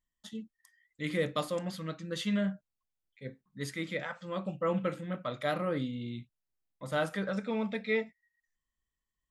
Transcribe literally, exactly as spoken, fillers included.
sí. Le dije, de paso vamos a una tienda china. Que es que dije, ah, pues me voy a comprar un perfume para el carro y. O sea, es que hace como monta que